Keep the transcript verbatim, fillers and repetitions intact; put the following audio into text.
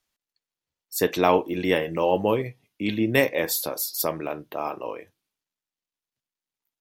Sed laŭ iliaj nomoj ili ne estas samlandanoj.